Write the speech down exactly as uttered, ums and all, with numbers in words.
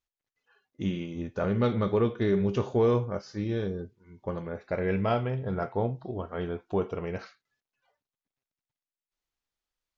Y también me, me acuerdo que muchos juegos así, eh, cuando me descargué el MAME en la compu, bueno, ahí después terminé.